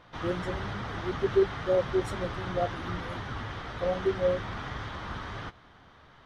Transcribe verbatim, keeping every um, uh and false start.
Benjamin repeated the question, making that in a commanding way.